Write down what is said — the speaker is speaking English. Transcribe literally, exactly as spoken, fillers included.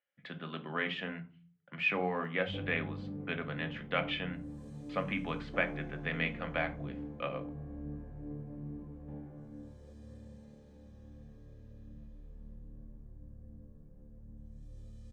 to deliberation. I'm sure yesterday was a bit of an introduction. Some people expected that they may come back with uh,